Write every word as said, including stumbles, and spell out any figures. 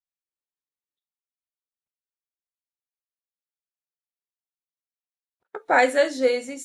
Rapaz, às vezes